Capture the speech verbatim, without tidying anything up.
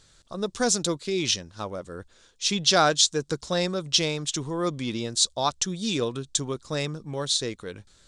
On the present occasion, however, she judged that the claim of James to her obedience ought to yield to a claim more sacred.